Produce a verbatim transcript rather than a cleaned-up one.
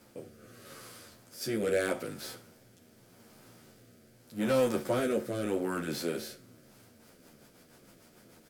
See what happens. You know, the final, final word is this.